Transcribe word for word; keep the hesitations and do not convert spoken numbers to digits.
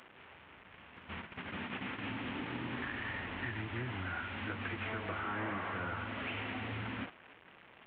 And again, the, the picture behind the